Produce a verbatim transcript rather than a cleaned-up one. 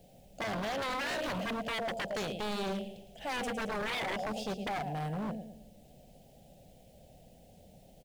ก่อนหน้านี้เห็นทำตัวปกติดีใครจะไปรู้ว่าเขาคิดแบบนั้น